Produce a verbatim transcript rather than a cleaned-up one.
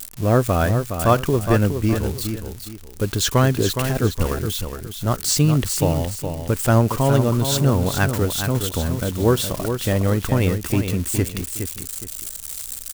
Larvae, thought to have been of beetles, but described as caterpillars, not seen to fall, but found crawling on the snow after a snowstorm at Warsaw, January twentieth, eighteen fifty.